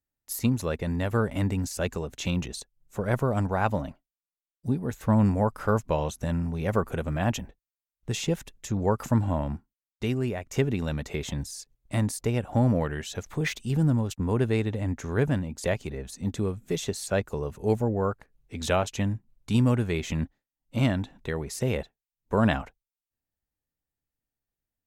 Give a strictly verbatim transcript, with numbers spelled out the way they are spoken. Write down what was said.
seems like a never-ending cycle of changes, forever unraveling. We were thrown more curveballs than we ever could have imagined. The shift to work from home, daily activity limitations, and stay-at-home orders have pushed even the most motivated and driven executives into a vicious cycle of overwork, exhaustion, demotivation, and, dare we say it, burnout.